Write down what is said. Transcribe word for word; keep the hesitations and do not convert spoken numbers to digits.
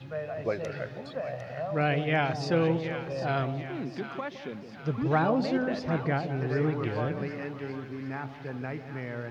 But I say, who the hell? Right, yeah. So, um, hmm, good question. The browsers have gotten really good. Ending the NAFTA nightmare.